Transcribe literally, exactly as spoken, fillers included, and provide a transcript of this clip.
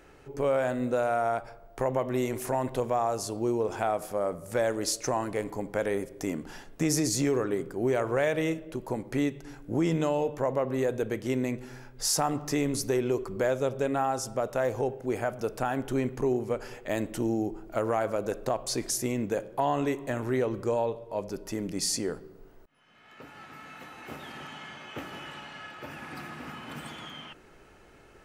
And uh, probably in front of us we will have a very strong and competitive team. This is EuroLeague. We are ready to compete. We know probably at the beginning some teams, they look better than us, but I hope we have the time to improve and to arrive at the top sixteen, the only and real goal of the team this year.